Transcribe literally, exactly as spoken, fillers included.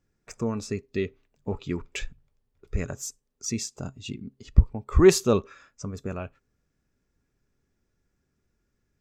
Thorn City och gjort spelets sista gym i Pokémon Crystal som vi spelar.